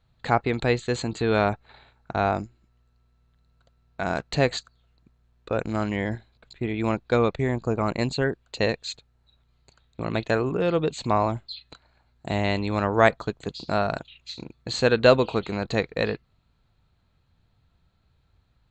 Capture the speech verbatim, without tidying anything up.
copy and paste this into a, a, a text button on your computer, you want to go up here and click on Insert Text. You want to make that a little bit smaller, and you want to right click the uh, instead of double clicking the text edit